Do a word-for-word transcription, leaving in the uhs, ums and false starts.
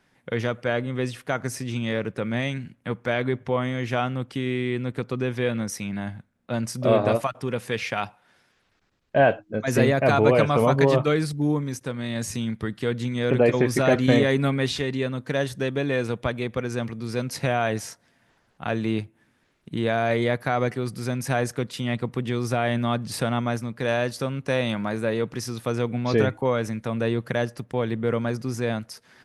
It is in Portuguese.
eu já pego, em vez de ficar com esse dinheiro também, eu pego e ponho já no que, no que eu tô devendo, assim, né? Antes do- da Aham. fatura fechar. É, Mas aí assim, é acaba boa, que é uma essa é uma faca de boa. dois gumes também, assim, porque o Que dinheiro que daí eu você fica usaria sem. e não mexeria no crédito, daí beleza, eu paguei, por exemplo, duzentos reais ali. E aí acaba que os duzentos reais que eu tinha que eu podia usar e não adicionar mais no crédito, eu não tenho, mas daí eu preciso fazer alguma outra Sim. coisa. Então daí o crédito, pô, liberou mais duzentos.